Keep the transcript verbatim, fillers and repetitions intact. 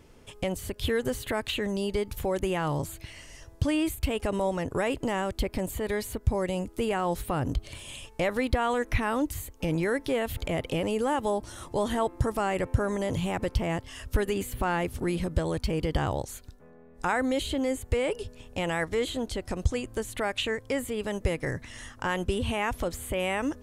and secure the structure needed for the owls. Please take a moment right now to consider supporting the Owl Fund. Every dollar counts, and your gift at any level will help provide a permanent habitat for these five rehabilitated owls. Our mission is big, and our vision to complete the structure is even bigger. On behalf of Sam,